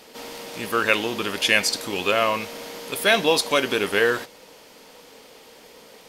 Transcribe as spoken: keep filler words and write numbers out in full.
The inverter had a little bit of a chance to cool down. The fan blows quite a bit of air.